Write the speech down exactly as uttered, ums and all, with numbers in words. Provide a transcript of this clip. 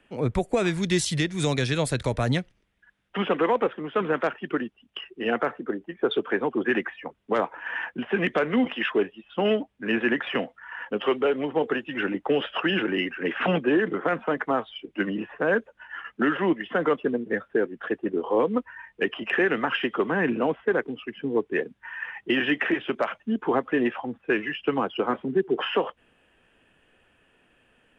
Pourquoi avez-vous décidé de vous engager dans cette campagne ? Tout simplement parce que nous sommes un parti politique. Et un parti politique, ça se présente aux élections. Voilà. Ce n'est pas nous qui choisissons les élections. Notre mouvement politique, je l'ai construit, je l'ai, je l'ai fondé le vingt-cinq mars deux mille sept, le jour du cinquantième anniversaire du traité de Rome, qui créait le marché commun et lançait la construction européenne. Et j'ai créé ce parti pour appeler les Français justement à se rassembler pour sortir